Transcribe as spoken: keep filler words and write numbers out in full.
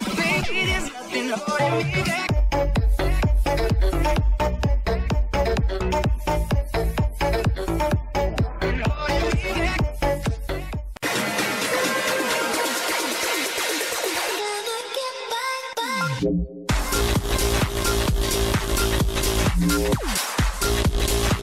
Baby, there's nothing holding me back.